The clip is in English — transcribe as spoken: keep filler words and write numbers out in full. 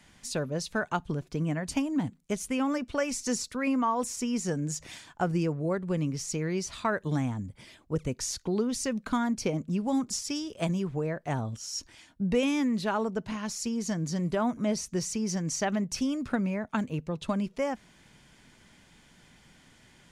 service for uplifting entertainment. It's the only place to stream all seasons of the award-winning series Heartland with exclusive content you won't see anywhere else. Binge all of the past seasons and don't miss the season seventeen premiere on April twenty-fifth.